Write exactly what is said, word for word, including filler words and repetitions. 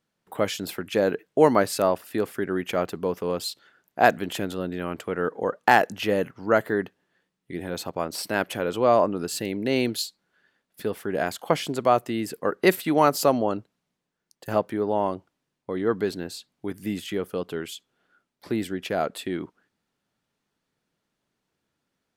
questions for Jed or myself, feel free to reach out to both of us at Vincenzo Landino on Twitter or at Jed Record. You can hit us up on Snapchat as well under the same names. Feel free to ask questions about these, or if you want someone to help you along or your business with these geofilters, please reach out to